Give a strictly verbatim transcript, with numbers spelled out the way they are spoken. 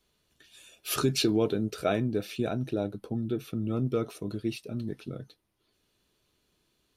Fritzsche wurde in dreien der vier Anklagepunkte von Nürnberg vor Gericht angeklagt.